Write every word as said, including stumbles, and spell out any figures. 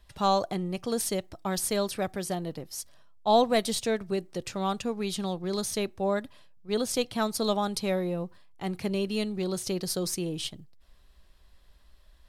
Paul and Nicholas Ip are sales representatives, all registered with the Toronto Regional Real Estate Board, Real Estate Council of Ontario, and Canadian Real Estate Association.